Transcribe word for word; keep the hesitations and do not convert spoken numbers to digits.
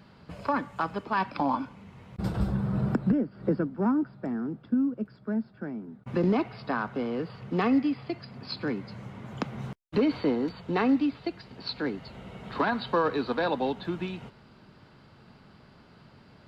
front of the platform. This is a Bronx-bound two express train. The next stop is ninety-sixth Street. This is ninety-sixth Street. Transfer is available to the